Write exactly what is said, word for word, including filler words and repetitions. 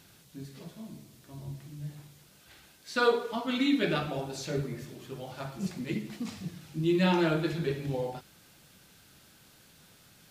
And it's got on, gone on from there. So I will leave with that rather sobering thought of what happens to me. And you now know a little bit more about